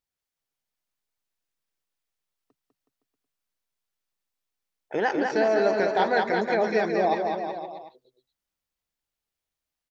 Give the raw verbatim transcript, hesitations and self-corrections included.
لا بس لو كانت اتعملت كان ممكن قصدي يعملوها احلى.